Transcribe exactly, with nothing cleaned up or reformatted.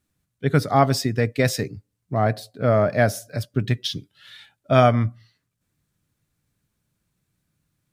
because obviously they're guessing, right, uh, as as prediction. Um,